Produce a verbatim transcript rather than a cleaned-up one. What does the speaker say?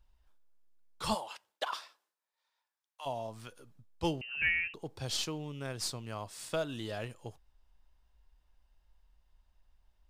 karta av bolag och personer som jag följer och